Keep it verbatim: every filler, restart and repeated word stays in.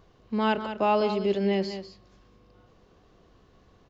марк палыч бернес